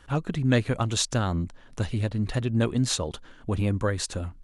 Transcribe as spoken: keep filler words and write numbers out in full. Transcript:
How could he make her understand that he had intended no insult when he embraced her?